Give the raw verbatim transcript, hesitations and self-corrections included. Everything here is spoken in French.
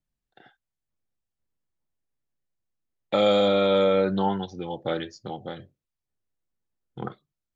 Euh, non, non, ça devrait pas aller, ça devrait pas aller. Ouais.